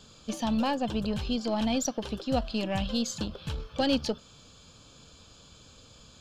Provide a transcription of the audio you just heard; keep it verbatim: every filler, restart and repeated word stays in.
Isambaza video hizo wanaweza kufikiwa kirahisi, kwani